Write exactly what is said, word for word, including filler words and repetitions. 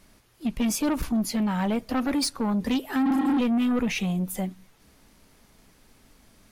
Il pensiero funzionale trova riscontri anche nelle neuroscienze.